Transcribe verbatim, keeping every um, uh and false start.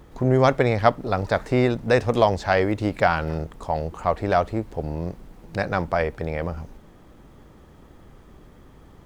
คุณวิวัฒน์เป็นไงครับหลังจากที่ได้ทดลองใช้วิธีการของคราวที่แล้วที่ผมแนะนำไปเป็นยังไงบ้างครับ